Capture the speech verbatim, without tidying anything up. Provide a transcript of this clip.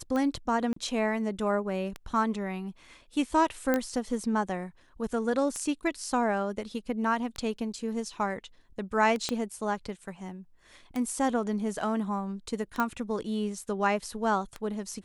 splint-bottomed chair in the doorway, pondering, he thought first of his mother, with a little secret sorrow that he could not have taken to his heart the bride she had selected for him, and settled in his own home to the comfortable ease the wife's wealth would have secured.